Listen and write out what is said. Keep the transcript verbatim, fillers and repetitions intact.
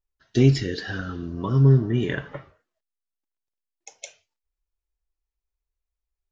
Dated her Mamma Mia!